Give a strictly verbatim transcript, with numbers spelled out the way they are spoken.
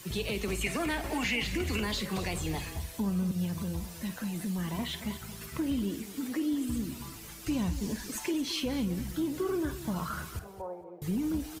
Этого сезона уже ждут в наших магазинах. Он у меня был такой заморашка, в пыли, в грязи, в пятнах, с клещами и дурно пах. Мой любимый